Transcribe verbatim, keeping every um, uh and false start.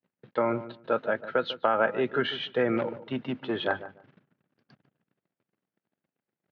toont dat er kwetsbare ecosystemen op die diepte zijn.